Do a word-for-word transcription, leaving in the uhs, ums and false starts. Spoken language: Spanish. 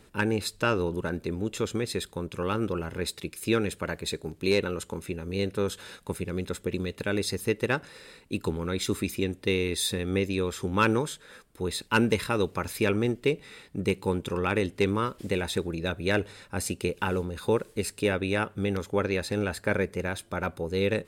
han estado durante muchos meses controlando las restricciones para que se cumplieran los confinamientos, confinamientos perimetrales, etcétera, y como no hay suficientes eh, medios humanos, pues han dejado parcialmente de controlar el tema de la seguridad vial. Así que a lo mejor es que había menos guardias en las carreteras para poder